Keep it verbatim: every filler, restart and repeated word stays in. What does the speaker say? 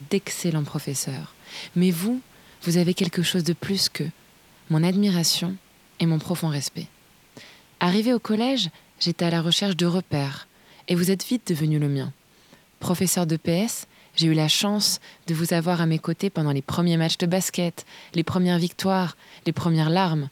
d'excellents professeurs. Mais vous, vous avez quelque chose de plus qu'eux, mon admiration et mon profond respect. Arrivé au collège, j'étais à la recherche de repères, et vous êtes vite devenu le mien. Professeur de P S, j'ai eu la chance de vous avoir à mes côtés pendant les premiers matchs de basket, les premières victoires, les premières larmes,